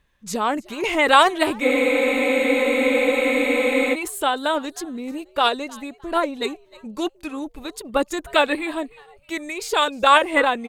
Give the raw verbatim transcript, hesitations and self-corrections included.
ਜਾਣ ਕੇ ਹੈਰਾਨ ਰਹਿ ਗਏ! ਸਾਲਾਂ ਵਿੱਚ ਮੇਰੇ ਕਾਲਜ ਦੀ ਪੜ੍ਹਾਈ ਲਈ ਗੁਪਤ ਰੂਪ ਵਿੱਚ ਬੱਚਤ ਕਰ ਰਹੇ ਹਨ। ਕਿੰਨੀ ਸ਼ਾਨਦਾਰ ਹੈਰਾਨੀ!